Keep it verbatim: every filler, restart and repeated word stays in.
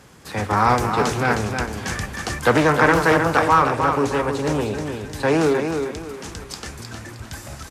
Saya faham, Encik Roslan. Tapi kadang-kadang saya pun tak faham kenapa saya macam ni. Saya